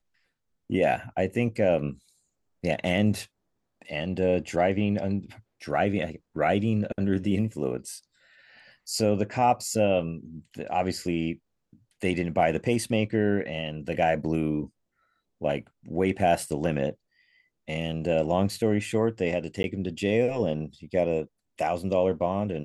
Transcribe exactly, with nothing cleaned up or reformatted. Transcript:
Yeah, I think um yeah, and and uh driving un driving riding under the influence. So the cops um obviously they didn't buy the pacemaker and the guy blew like way past the limit. And uh, long story short, they had to take him to jail and he got a thousand dollar bond and